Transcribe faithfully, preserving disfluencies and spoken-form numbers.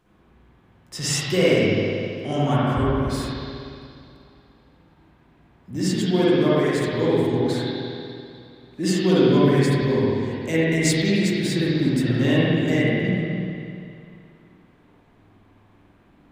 to stay on my purpose. This is where the rubber has to go, folks. This is where the rubber has to go. And, and speaking specifically to men, men,